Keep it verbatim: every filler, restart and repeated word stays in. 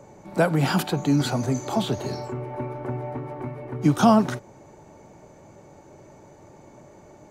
that we have to do something positive. You can't